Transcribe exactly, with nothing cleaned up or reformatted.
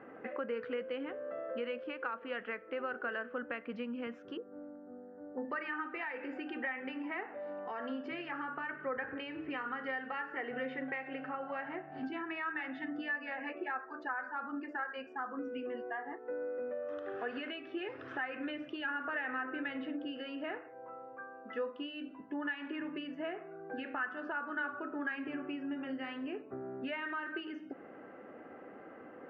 को देख लेते हैं। ये देखिए काफ़ी अट्रैक्टिव और कलरफुल पैकेजिंग है इसकी। ऊपर यहाँ पे आईटीसी की ब्रांडिंग है और नीचे यहाँ पर product name Fiama gel bar celebration pack लिखा हुआ है। नीचे हमें यहाँ मेंशन किया गया है कि आपको चार साबुन के साथ एक साबुन फ्री मिलता है। और ये देखिए साइड में इसकी यहाँ पर एमआरपी मेंशन की गई है जो कि टू नाइन्टी रुपीज़ है। ये पांचों साबुन आपको टू नाइन्टी रुपीज़ में मिल जाएंगे। ये एमआरपी इस